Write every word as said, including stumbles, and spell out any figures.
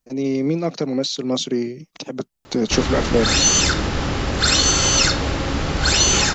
يعني مين اكتر ممثل مصري بتحب ت- تشوف له افلام؟